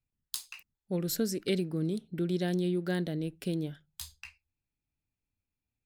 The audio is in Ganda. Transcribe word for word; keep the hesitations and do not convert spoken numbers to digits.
Olusozi Elgon luliraanye Uganda ne Kenya.